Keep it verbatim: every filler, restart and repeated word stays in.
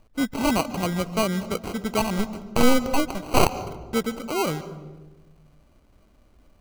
He cannot tell her friends that she began ears out of hat with it all.